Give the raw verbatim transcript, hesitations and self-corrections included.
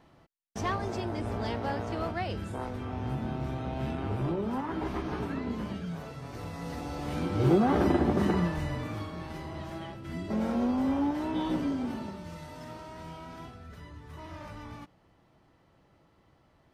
Challenging this Lambo to a race.